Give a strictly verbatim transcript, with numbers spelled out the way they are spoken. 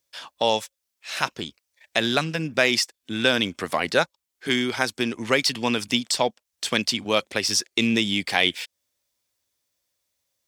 of Happy, a London-based learning provider who has been rated one of the top twenty workplaces in the U K.